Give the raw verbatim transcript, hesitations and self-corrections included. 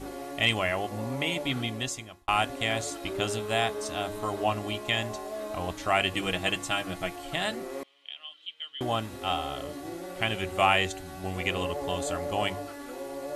Anyway, I will maybe be missing a podcast because of that uh, for one weekend. I will try to do it ahead of time if I can, and I'll keep everyone uh, kind of advised when we get a little closer. I'm going